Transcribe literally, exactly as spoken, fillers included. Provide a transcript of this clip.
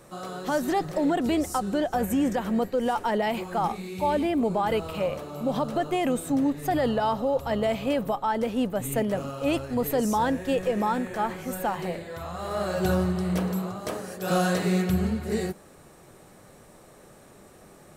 हजरत उमर बिन अब्दुल अजीज रहमतुल्लाह अलैह का कौले मुबारक है, मोहब्बत रसूल सल्लल्लाहु अलैहि वआलैहि वसल्लम एक मुसलमान के ईमान का हिस्सा है।